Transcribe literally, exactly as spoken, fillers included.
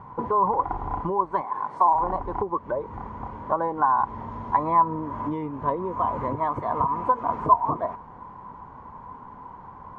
cơ hội mua rẻ so với lại cái khu vực đấy. Cho nên là anh em nhìn thấy như vậy thì anh em sẽ nắm rất là rõ đấy.